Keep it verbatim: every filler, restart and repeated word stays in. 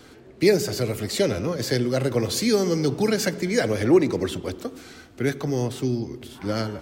piensa, se reflexiona, ¿no? Ese es el lugar reconocido en donde ocurre esa actividad. No es el único, por supuesto, pero es como su, la,